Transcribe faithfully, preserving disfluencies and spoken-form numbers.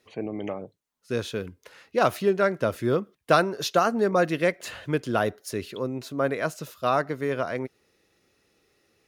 phänomenal. Sehr schön. Ja, vielen Dank dafür. Dann starten wir mal direkt mit Leipzig. Und meine erste Frage wäre eigentlich,